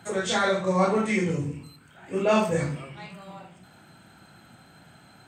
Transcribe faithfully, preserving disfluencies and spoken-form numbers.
For the child of God, what do you do? You love them.